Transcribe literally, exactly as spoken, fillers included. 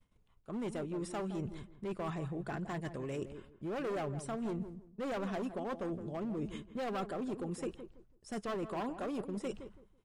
咁你就要修憲，呢個係好簡單嘅道理。如果你又唔修憲，你又喺嗰度曖昧，你又話九二共識，實在嚟講，九二共識